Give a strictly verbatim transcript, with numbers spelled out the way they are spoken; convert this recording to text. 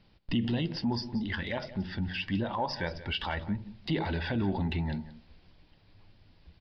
Die Blades mussten ihre ersten fünf Spiele auswärts bestreiten, die alle verloren gingen.